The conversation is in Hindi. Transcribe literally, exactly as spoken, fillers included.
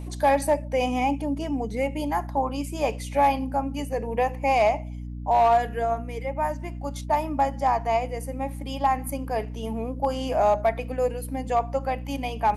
कर सकते हैं, क्योंकि मुझे भी ना थोड़ी सी एक्स्ट्रा इनकम की ज़रूरत है और अ, मेरे पास भी कुछ टाइम बच जाता है। जैसे मैं फ्रीलांसिंग करती हूँ, कोई पर्टिकुलर उसमें जॉब तो करती नहीं, काम